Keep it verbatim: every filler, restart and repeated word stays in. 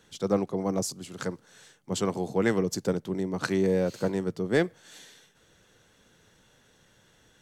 השתדלנו כמובן לעשות בשבילכם מה שאנחנו יכולים, ולהוציא את הנתונים הכי עדכניים וטובים.